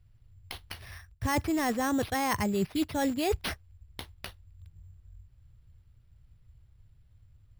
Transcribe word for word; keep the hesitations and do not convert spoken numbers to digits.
Ka tuna za mu tsaya a Lekki Toll Gate?